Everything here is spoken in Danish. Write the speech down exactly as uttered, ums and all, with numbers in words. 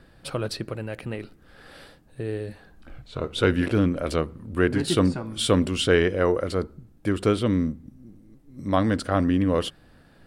holder til på den her kanal. Øh. Så, så i virkeligheden, altså Reddit, Reddit som, som, som du sagde, er jo, altså, det er jo stadig som mange mennesker har en mening også.